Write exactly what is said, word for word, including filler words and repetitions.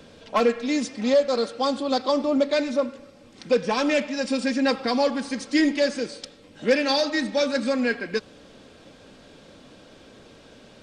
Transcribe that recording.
or at least create a responsible accountable mechanism. The Jamia Teachers Association have come out with sixteen cases wherein all these boys exonerated.